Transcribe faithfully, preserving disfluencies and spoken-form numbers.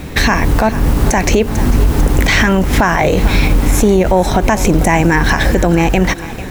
ค่ะก็จากที่ทางฝ่าย ซี อี โอ เขาตัดสินใจมาค่ะคือตรงนี้เอ็ม